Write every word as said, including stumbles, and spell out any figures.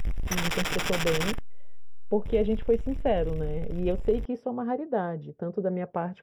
me interpretou bem, porque a gente foi sincero, né. E eu sei que isso é uma raridade, tanto da minha parte